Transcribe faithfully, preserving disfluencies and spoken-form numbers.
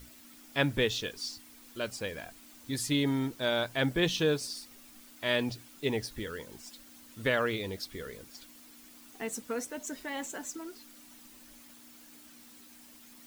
ambitious. Let's say that. You seem uh, ambitious and inexperienced. Very inexperienced. I suppose that's a fair assessment.